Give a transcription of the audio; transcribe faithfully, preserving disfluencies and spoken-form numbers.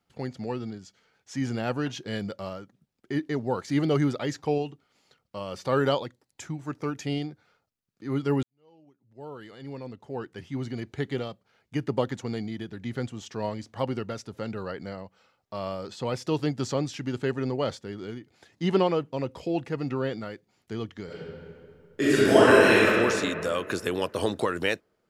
points more than his season average, and uh, it, it works. Even though he was ice cold, uh, started out like two for thirteen, it was there was no worry anyone on the court that he was going to pick it up, get the buckets when they need it. Their defense was strong. He's probably their best defender right now. Uh, so I still think the Suns should be the favorite in the West. They, they even on a on a cold Kevin Durant night, they looked good. It's important to get a four seed though, because they want the home court advantage.